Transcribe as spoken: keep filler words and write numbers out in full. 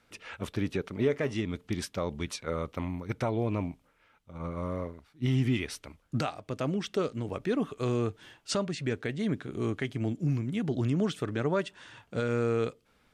авторитетом, и академик перестал быть там, эталоном и Эверестом. Да, потому что, ну, во-первых, сам по себе академик, каким он умным не был, он не может сформировать